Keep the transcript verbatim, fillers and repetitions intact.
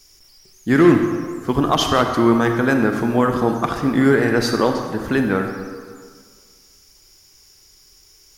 Jeroen, voeg een afspraak toe in mijn kalender voor morgen om achttien uur in restaurant De Vlinder.